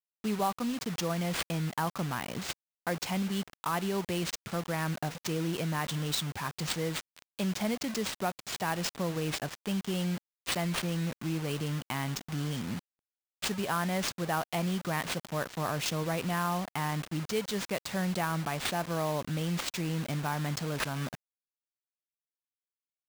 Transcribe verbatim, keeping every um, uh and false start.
We welcome you to join us in Alchemize, our ten-week audio-based program of daily imagination practices intended to disrupt status quo ways of thinking, sensing, relating, and being. To be honest, without any grant support for our show right now, and we did just get turned down by several mainstream environmentalism